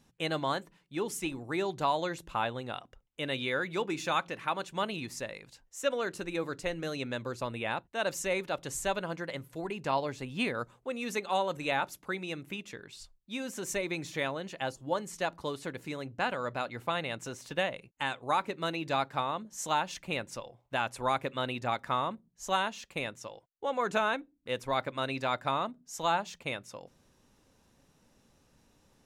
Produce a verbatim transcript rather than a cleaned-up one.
In a month, you'll see real dollars piling up. In a year, you'll be shocked at how much money you saved. Similar to the over ten million members on the app that have saved up to seven hundred forty dollars a year when using all of the app's premium features. Use the Savings Challenge as one step closer to feeling better about your finances today at rocketmoney.com slash cancel. That's rocketmoney.com slash cancel. One more time, it's rocketmoney.com slash cancel.